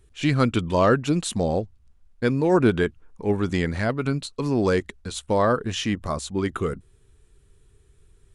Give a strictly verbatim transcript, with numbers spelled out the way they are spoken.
She hunted large and small, and lorded it over the inhabitants of the lake as far as she possibly could.